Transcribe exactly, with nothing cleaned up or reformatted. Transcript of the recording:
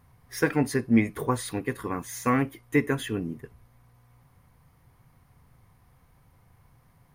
cinquante-sept mille trois cent quatre-vingt-cinq Tétins-sur-Nied